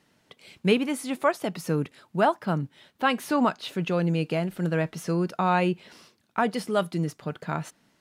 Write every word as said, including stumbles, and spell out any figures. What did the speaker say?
Maybe this is your first episode. Welcome. Thanks so much for joining me again for another episode. I I just love doing this podcast.